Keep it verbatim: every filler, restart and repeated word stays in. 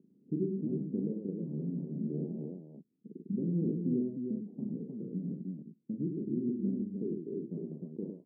He just liked to look around and walk. Then where it feels quiet for him, and he could read many pages like a book.